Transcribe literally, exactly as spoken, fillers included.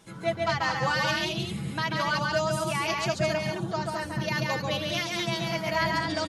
De Paraguay, Mario Abdo se ha hecho ver junto a Santiago Peña y en general los